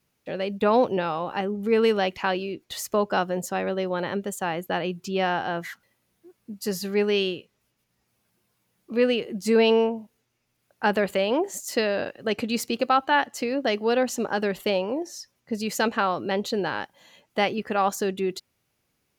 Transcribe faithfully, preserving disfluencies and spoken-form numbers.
or they don't know. I really liked how you spoke of, and so I really want to emphasize that idea of just really, really doing other things to, like, could you speak about that too? Like, what are some other things? Because you somehow mentioned that, that you could also do to